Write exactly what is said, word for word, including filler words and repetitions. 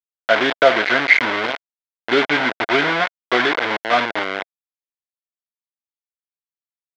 à l'état de jeune cheveux, devenue brune collée au bras noir.